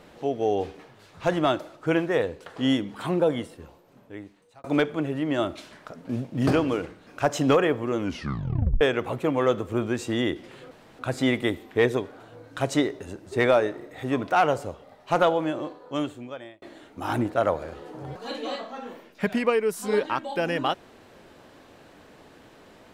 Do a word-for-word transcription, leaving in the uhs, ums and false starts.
보고 하지만 그런데 이 감각이 있어요. 자꾸 몇 번 해주면 리듬을 같이 노래 부르는 노래를 박자를 몰라도 부르듯이 같이 이렇게 계속 같이 제가 해주면 따라서 하다 보면 어느 순간에 많이 따라와요. 해피바이러스 악단의 맛.